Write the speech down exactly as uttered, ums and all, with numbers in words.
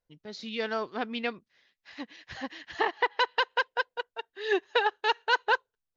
Pues si yo no, a mí no.